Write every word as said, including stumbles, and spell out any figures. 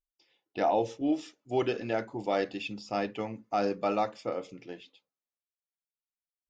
Der Aufruf wurde in der kuwaitischen Zeitung Al-Balagh veröffentlicht.